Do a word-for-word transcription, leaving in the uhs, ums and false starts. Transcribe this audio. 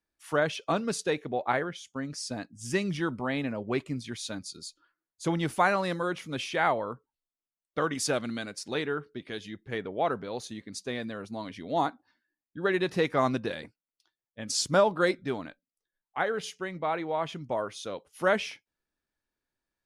fresh, unmistakable Irish Spring scent zings your brain and awakens your senses. So when you finally emerge from the shower thirty-seven minutes later, because you pay the water bill so you can stay in there as long as you want, you're ready to take on the day and smell great doing it. Irish Spring Body Wash and Bar Soap. Fresh,